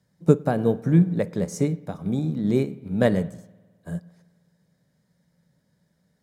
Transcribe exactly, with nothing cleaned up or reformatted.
On ne peut pas non plus la classer parmi les maladies. Hein.